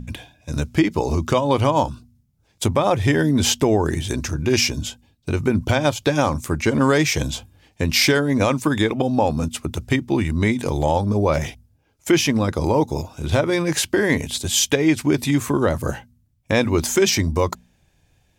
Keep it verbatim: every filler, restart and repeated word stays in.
and the people who call it home. It's about hearing the stories and traditions that have been passed down for generations and sharing unforgettable moments with the people you meet along the way. Fishing like a local is having an experience that stays with you forever. And with FishingBook,